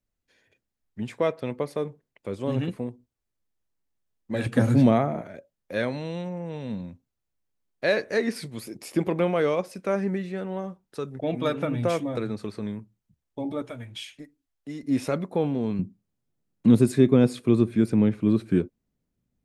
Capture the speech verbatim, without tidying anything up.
vinte e quatro, ano passado. Faz um ano que eu Uhum. fumo. Mas, É, tipo, cara. fumar é um. É, é isso, tipo, se se tem um problema maior, você tá remediando lá, sabe? Não, não tá Completamente, mano. trazendo solução nenhuma. Completamente. E, e, e sabe como. Não sei se você conhece filosofia, você manja de filosofia.